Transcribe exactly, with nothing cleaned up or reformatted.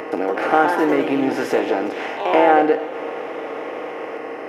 and they were constantly making these decisions. And